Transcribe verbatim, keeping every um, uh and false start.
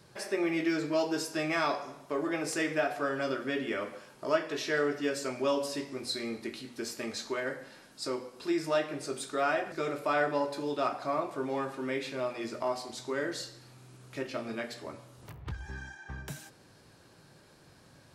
Next thing we need to do is weld this thing out, but we're going to save that for another video. I'd like to share with you some weld sequencing to keep this thing square. So please like and subscribe. Go to fireball tool dot com for more information on these awesome squares. Catch you on the next one.